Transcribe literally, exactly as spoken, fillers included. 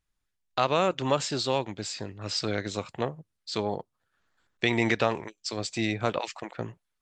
Aber du machst dir Sorgen ein bisschen, hast du ja gesagt, ne? So wegen den Gedanken, sowas, die halt aufkommen können.